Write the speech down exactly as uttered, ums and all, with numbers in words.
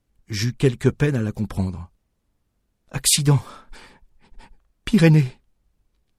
J'eus quelque peine à la comprendre. « Accident. Pyrénées. »